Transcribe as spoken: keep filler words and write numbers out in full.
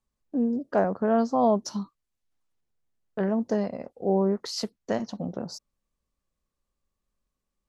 그러니까요. 그래서 저 연령대 오, 육십 대 정도였어요.